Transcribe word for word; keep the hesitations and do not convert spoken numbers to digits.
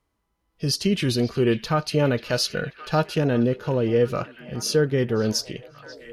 His teachers included Tatiana Kestner, Tatiana Nikolayeva, and Sergei Durinsky.